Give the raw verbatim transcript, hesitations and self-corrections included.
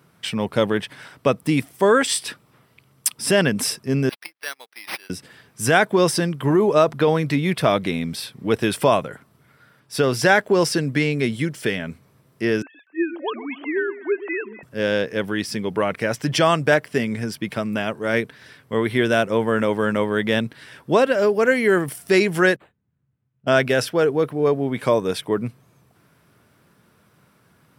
national coverage. But the first sentence in this Pete Thamel piece is, Zach Wilson grew up going to Utah games with his father. So Zach Wilson being a Ute fan is, is what we hear with him. Uh, every single broadcast. The John Beck thing has become that, right? Where we hear that over and over and over again. What uh, what are your favorite, uh, I guess, what, what what will we call this, Gordon?